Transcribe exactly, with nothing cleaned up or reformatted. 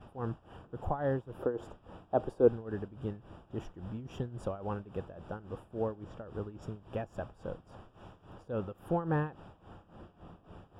platform requires the first episode in order to begin distribution, so I wanted to get that done before we start releasing guest episodes. So the format